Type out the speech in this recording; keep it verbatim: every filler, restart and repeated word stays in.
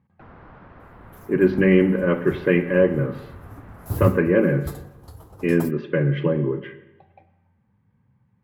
It is named after Saint Agnes, Santa Ynez, in the Spanish language.